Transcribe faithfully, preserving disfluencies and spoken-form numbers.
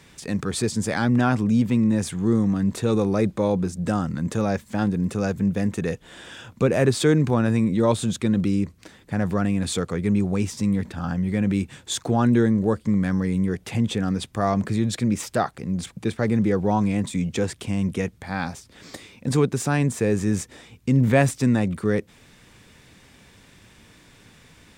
and persist and say, I'm not leaving this room until the light bulb is done, until I've found it, until I've invented it. But at a certain point, I think you're also just going to be kind of running in a circle. You're going to be wasting your time. You're going to be squandering working memory and your attention on this problem because you're just going to be stuck. And there's probably going to be a wrong answer you just can't get past. And so what the science says is invest in that grit.